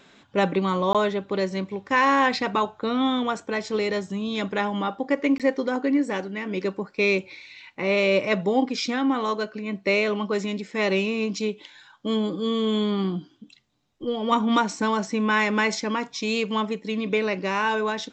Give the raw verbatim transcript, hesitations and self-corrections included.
para abrir uma loja, por exemplo, caixa, balcão, as prateleirazinhas para arrumar, porque tem que ser tudo organizado, né, amiga? Porque é, é bom que chama logo a clientela, uma coisinha diferente, um, um- uma arrumação assim mais, mais chamativa, uma vitrine bem legal. Eu acho